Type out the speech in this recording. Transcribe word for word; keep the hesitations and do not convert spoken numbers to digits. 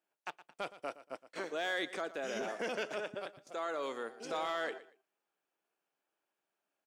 Larry, cut that out. Start over. Start.